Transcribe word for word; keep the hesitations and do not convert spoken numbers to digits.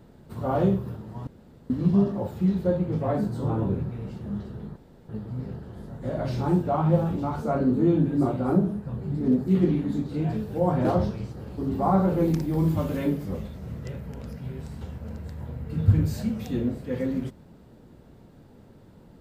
frei, Liebe auf vielfältige Weise zu handeln. Er erscheint daher nach seinem Willen immer dann, wenn Irreligiosität vorherrscht und wahre Religion verdrängt wird. Die Prinzipien der Religion